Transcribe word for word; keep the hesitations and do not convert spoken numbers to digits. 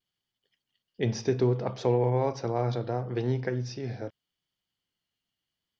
Institut absolvovala celá řada vynikajících her.